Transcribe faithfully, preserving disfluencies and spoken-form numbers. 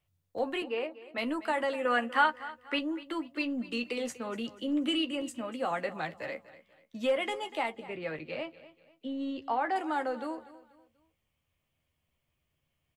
ಒಬ್ರಿಗೆ menu card ಅಲ್ಲಿ ಇರುವಂತ ಪಿನ್ ಟು ಪಿನ್ ಡೀಟೇಲ್ಸ್ ನೋಡಿ ಇಂಗ್ರೀಡಿಯೆಂಟ್ಸ್ ನೋಡಿ ಆರ್ಡರ್ ಮಾಡ್ತಾರೆ. ಎರಡನೇ ಕ್ಯಾಟಗರಿ ಅವರಿಗೆ ಈ ಆರ್ಡರ್ ಮಾಡೋದು